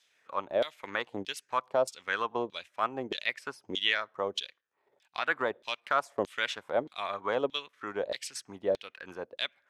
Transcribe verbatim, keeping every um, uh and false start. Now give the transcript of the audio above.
on air for making this podcast available by funding the Access Media project. Other great podcasts from Fresh F M are available through the access media dot n z app